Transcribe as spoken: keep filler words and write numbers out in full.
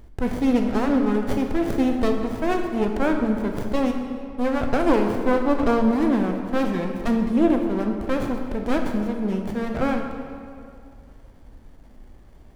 Proceeding onwards, he perceived that besides the apartments of state, there were others filled with all manner of pleasures and beautiful and precious productions of nature and art.